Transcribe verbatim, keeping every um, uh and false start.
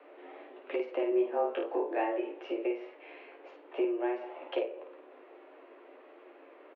Please tell me how to cook garlic chives steamed rice cake.